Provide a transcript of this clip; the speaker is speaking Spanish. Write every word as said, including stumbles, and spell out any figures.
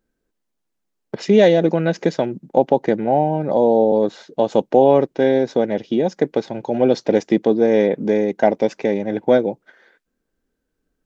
Sí, hay algunas que son o Pokémon o, s- o soportes o energías que pues son como los tres tipos de, de cartas que hay en el juego.